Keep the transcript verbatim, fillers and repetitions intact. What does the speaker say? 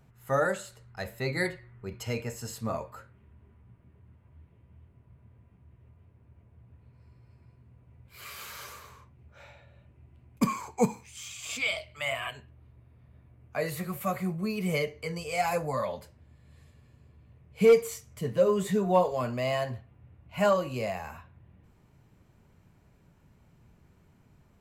First, I figured we'd take us a smoke. Oh, shit, man. I just took a fucking weed hit in the A I world. Hits to those who want one, man. Hell yeah.